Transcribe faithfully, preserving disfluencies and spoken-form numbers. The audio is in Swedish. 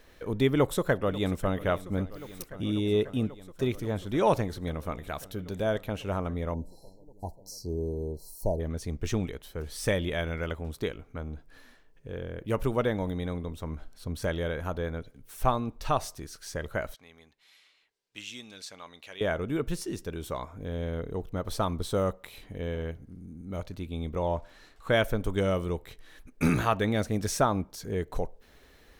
Och det är väl också självklart genomförandekraft, men är inte riktigt kanske det jag tänker som genomförandekraft. Det där kanske det handlar mer om att färga med sin personlighet, för sälj är en relationsdel. Men eh, jag provade en gång i min ungdom som, som säljare, hade en fantastisk säljchef i min begynnelsen av min karriär. Och det var precis det du sa. Eh, jag åkte med på sambesök, eh, mötet gick inget bra. Chefen tog över och hade en ganska intressant eh, kort